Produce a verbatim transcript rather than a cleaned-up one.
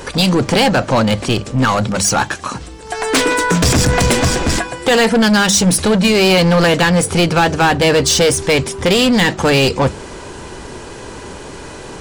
Knjigu treba poneti na odmor svakako. Telefon na našem studiju je nula jedan tri dva dva devet šest pet tri na koji